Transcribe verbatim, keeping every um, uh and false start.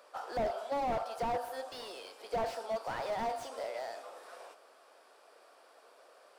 冷漠、比较自闭、比较沉默寡言、安静的人。